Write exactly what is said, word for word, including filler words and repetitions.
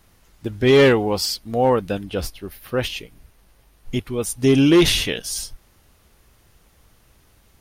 The beer was more than just refreshing, it was delicious.